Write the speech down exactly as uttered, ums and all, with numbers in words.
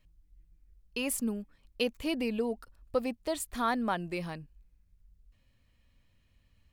ਇਸ ਨੂੰ ਇੱਥੇ ਦੇ ਲੋਕ ਪਵਿੱਤਰ ਸਥਾਨ ਮੰਨਦੇ ਹਨ।